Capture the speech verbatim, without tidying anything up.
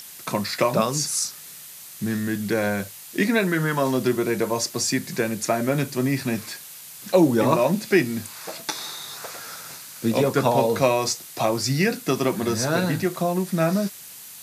Konstanz. Konstanz. Wir müssen, äh, irgendwann müssen wir mal noch darüber reden, was passiert in diesen zwei Monaten, wo ich nicht oh, ja. im Land bin. Videocall. Ob der Podcast pausiert oder ob wir das ja. per Videocall aufnehmen.